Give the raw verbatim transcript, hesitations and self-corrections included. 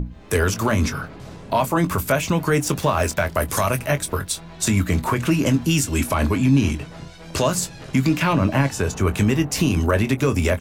There's Grainger, offering professional-grade supplies backed by product experts so you can quickly and easily find what you need. Plus, you can count on access to a committed team ready to go the extra